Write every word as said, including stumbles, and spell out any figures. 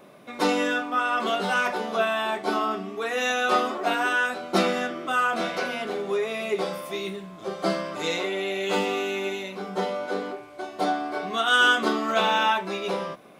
Me and mama like a wagon wheel, right? Me and mama any way you feel. Hey, mama, rock me.